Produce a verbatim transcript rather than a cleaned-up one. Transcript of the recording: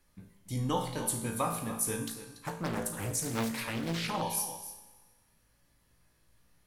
die noch dazu bewaffnet sind, hat man als Einzelner keine Chance.